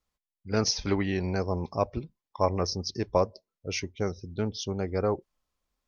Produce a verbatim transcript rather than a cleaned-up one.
llan seflewyen-nniḍen Apple qqaren-asent iPad, acu kan teddunt s unagraw.